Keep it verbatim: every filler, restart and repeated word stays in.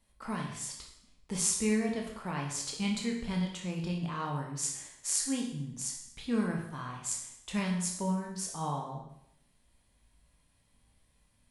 Christ, the Spirit of Christ interpenetrating ours, sweetens, purifies, transforms all.